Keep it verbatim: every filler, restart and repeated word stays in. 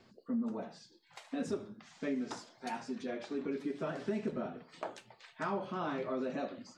from the west. That's a famous passage, actually, but if you th think about it, how high are the heavens?